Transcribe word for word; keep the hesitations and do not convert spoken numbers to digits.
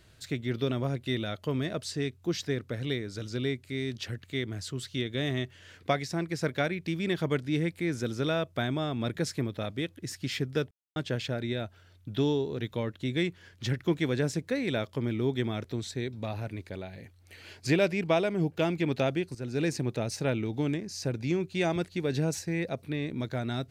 इसके गिरदोनवाह के इलाकों में अब से कुछ देर पहले ज़लज़ले के झटके महसूस किए गए हैं। पाकिस्तान के सरकारी टीवी ने खबर दी है कि ज़लज़ला पैमा मरकज़ के मुताबिक इसकी शिद्दत पाँच आशारिया दो रिकॉर्ड की गई। झटकों की वजह से कई इलाकों में लोग इमारतों से बाहर निकल आए। ज़िला दीरबाला में हुक्काम के मुताबिक ज़लज़ले से मुतासरा लोगों ने सर्दियों की आमद की वजह से अपने मकानात